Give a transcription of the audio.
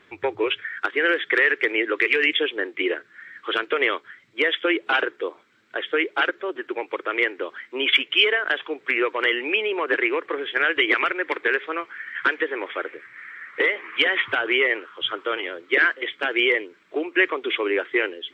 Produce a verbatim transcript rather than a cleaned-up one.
pocos, haciéndoles creer que mi, lo que yo he dicho es mentira. José Antonio, ya estoy harto, estoy harto de tu comportamiento. Ni siquiera has cumplido con el mínimo de rigor profesional de llamarme por teléfono antes de mofarte. ¿Eh? Ya está bien, José Antonio, ya está bien. Cumple con tus obligaciones.